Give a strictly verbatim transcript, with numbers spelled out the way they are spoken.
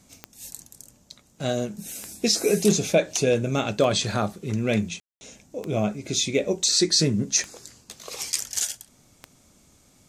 Uh, this does affect uh, the amount of dice you have in range, right? Because you get up to six inch.